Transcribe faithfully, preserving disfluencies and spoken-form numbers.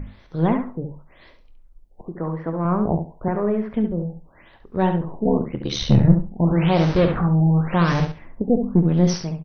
Black Wolf, who goes along as steadily as can be, rather hoarse to be sure, or her head a bit on one side, as if we were listening.